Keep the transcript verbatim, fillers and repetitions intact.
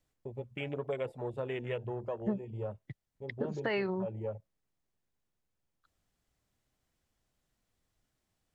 तो फिर तीन रुपए का समोसा ले लिया, दो का वो ले लिया, फिर वो सही मिलके हूँ। खा लिया।